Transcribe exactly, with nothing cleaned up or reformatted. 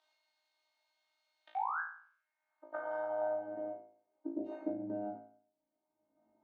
Ich finde